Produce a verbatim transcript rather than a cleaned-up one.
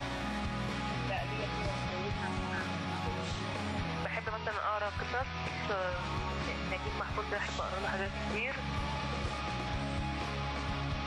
لا ليا بحب مثلا اقرا قصص نجيب محفوظ، بحب اقرا له حاجات كتير.